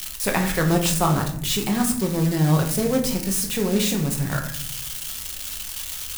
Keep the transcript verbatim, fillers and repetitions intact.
So after much thought, she asked Little Nell if they would take a situation with her.